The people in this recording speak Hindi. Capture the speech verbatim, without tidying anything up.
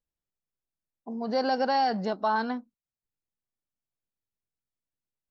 मुझे लग रहा है जापान है।